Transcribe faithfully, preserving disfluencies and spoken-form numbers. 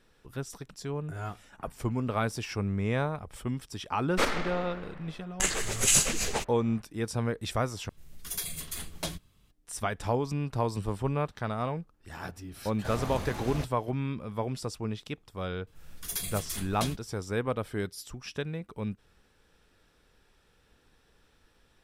Restriktionen. Ja. Ab fünfunddreißig schon mehr, ab fünfzig alles wieder nicht erlaubt. Und jetzt haben wir, ich weiß es schon, zweitausend, eintausendfünfhundert, keine Ahnung. Ja, die. Und das ist aber auch der Grund, warum warum es das wohl nicht gibt, weil das Land ist ja selber dafür jetzt zuständig und